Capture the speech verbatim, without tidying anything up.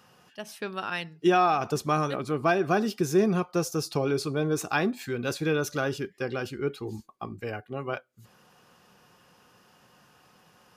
Das führen wir ein. Ja, das machen wir. Also, weil, weil ich gesehen habe, dass das toll ist. Und wenn wir es einführen, das ist wieder das gleiche, der gleiche Irrtum am Werk. Ne? Weil